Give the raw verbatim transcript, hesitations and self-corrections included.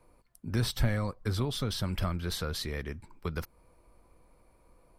This tale is also sometimes associated with the